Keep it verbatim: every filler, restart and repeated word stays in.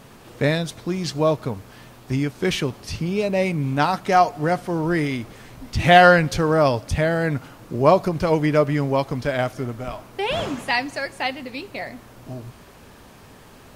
Fans, please welcome the official T N A knockout referee, Taryn Terrell. Taryn, welcome to O V W and welcome to After the Bell. Thanks. I'm so excited to be here. Well,